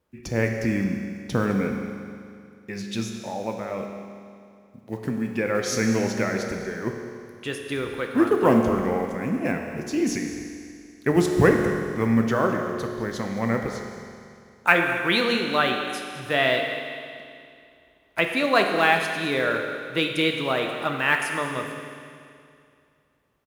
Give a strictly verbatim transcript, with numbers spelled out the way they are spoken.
tag team tournament is just all about what can we get our singles guys to do. Just do a quick run. We could run through the whole thing, yeah. It's easy. It was quick. The majority of it took place on one episode. I really liked that. I feel like last year they did like a maximum of